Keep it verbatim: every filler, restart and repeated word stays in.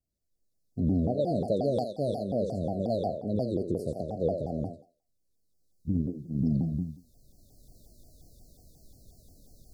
แล้วก็จะแยกแก้กันได้ทางไม่ได้มันต้องอยู่จุดสกัดเดียวกันนะ